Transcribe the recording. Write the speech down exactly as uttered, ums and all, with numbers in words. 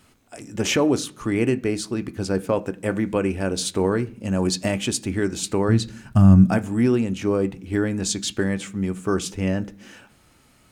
the show was created basically because I felt that everybody had a story, and I was anxious to hear the stories. Um, I've really enjoyed hearing this experience from you firsthand.